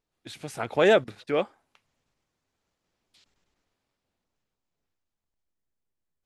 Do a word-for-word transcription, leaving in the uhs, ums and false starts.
Je pense que c'est incroyable, tu vois.